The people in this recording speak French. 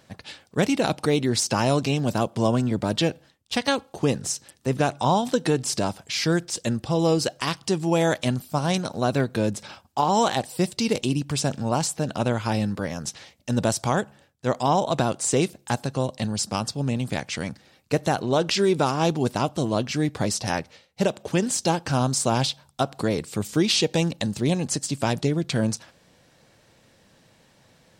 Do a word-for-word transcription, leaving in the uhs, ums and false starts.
Ready to upgrade your style game without blowing your budget? Check out Quince. They've got all the good stuff, shirts and polos, activewear, and fine leather goods, all at fifty to eighty percent less than other high-end brands. And the best part? They're all about safe, ethical, and responsible manufacturing. Get that luxury vibe without the luxury price tag. Hit up quince.com slash upgrade for free shipping and three sixty-five day returns.